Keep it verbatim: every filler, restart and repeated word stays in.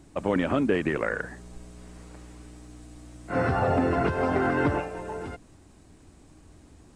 California Hyundai dealer.